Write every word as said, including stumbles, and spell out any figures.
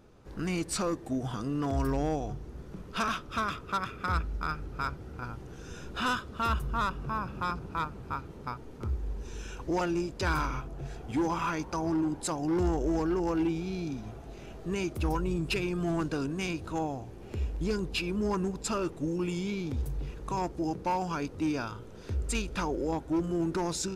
你测古行诺咯，哈哈哈哈哈哈哈，哈哈哈哈哈哈哈哈！我哩家，我还道路走路我落哩，你叫你这么的那个，ยัง只么努测古哩，ก็ปัวเป้าให้เตียจีเท่าว่ากูมูนรอซื้อ